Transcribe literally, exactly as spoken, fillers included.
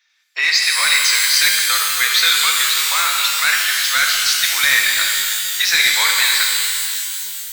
Eesti valitsemissektor võib sel põhjusel majandust märkimisväärselt stimuleerida, isegi vormiliselt.